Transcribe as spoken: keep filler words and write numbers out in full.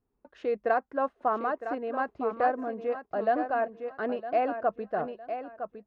क्षेत्रांतलो फामाद cinema theatre म्हणजे अलंकार आनी एल कपिता.